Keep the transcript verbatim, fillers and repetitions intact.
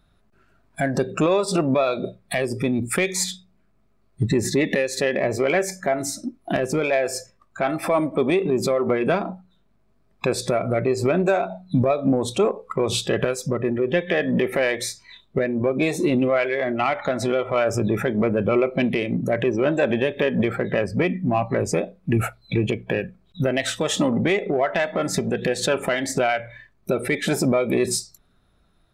and the closed bug has been fixed, it is retested as well as cons as well as confirmed to be resolved by the tester. That is when the bug moves to closed status. But in rejected defects, when bug is invalid and not considered for as a defect by the development team, that is when the rejected defect has been marked as a rejected. The next question would be, what happens if the tester finds that the fixed bug is